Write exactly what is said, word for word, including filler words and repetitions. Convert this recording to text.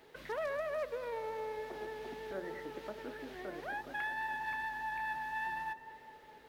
Разрешите послушать, что это такое?